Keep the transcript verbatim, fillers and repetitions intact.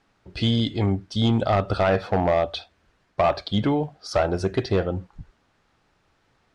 Kopie im DIN A drei Format, bat Guido seine Sekretärin.